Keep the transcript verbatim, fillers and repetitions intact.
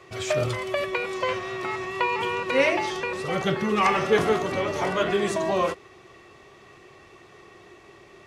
الشارع. ايش؟ سمك التونة على كيفك وثلاث حبات دنيس كبار.